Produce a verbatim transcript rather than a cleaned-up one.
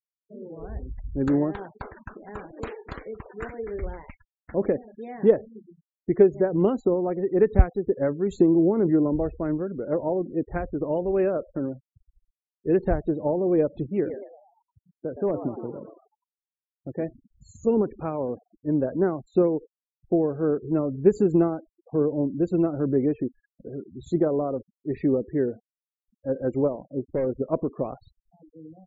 Maybe one. Maybe one? Yeah, yeah. It's, it's really relaxed. Okay. Yeah. Yes. Because yeah. that muscle, like it attaches to every single one of your lumbar spine vertebrae. All it attaches all the way up. Turn around. It attaches all the way up to here. That psoas muscle. Okay. So much power in that. Now, so for her, now this is not her own. This is not her big issue. She got a lot of issue up here as well, as far as the upper cross.